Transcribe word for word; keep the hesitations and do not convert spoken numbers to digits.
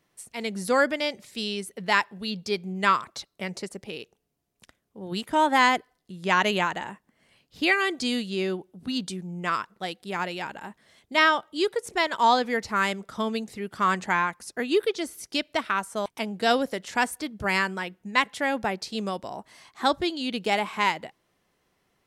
and exorbitant fees that we did not anticipate. We call that yada yada. Here on Do You, we do not like yada yada. Now, you could spend all of your time combing through contracts, or you could just skip the hassle and go with a trusted brand like Metro by T-Mobile, helping you to get ahead.